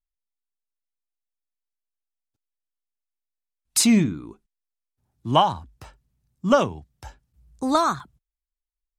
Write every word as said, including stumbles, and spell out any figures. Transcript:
two. Lop, lope. Lop.